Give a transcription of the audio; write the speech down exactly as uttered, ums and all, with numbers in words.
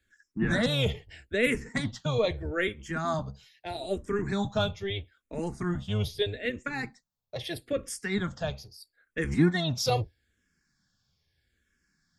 Yeah. They they they do a great job uh, all through Hill Country, all through Houston. In fact, let's just put state of Texas. If you need some